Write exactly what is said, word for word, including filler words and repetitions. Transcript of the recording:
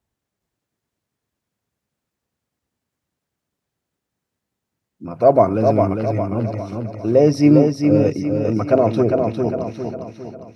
ما طبعًا لازم المكان ينضف، لازم لازم آآ المكان على طول.